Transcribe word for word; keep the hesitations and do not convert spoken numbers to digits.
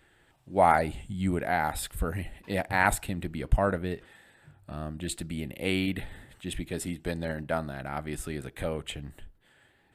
why you would ask for ask him to be a part of it, um, just to be an aide, just because he's been there and done that, obviously, as a coach. And